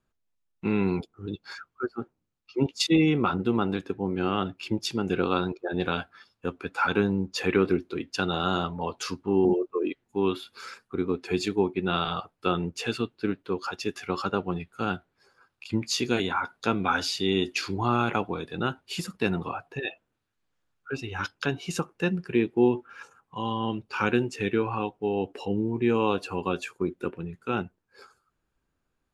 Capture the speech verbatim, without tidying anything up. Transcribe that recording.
음 그러니 그래서 김치만두 만들 때 보면 김치만 들어가는 게 아니라 옆에 다른 재료들도 있잖아. 뭐 두부도 있고 스 그리고 돼지고기나 어떤 채소들도 같이 들어가다 보니까 김치가 약간 맛이 중화라고 해야 되나? 희석되는 것 같아. 그래서 약간 희석된 그리고 어 다른 재료하고 버무려져 가지고 있다 보니까